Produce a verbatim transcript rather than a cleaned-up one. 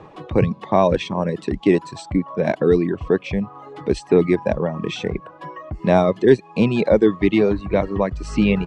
putting polish on it to get it to scoot that earlier friction, but still give that rounded shape. Now, if there's any other videos you guys would like to see, any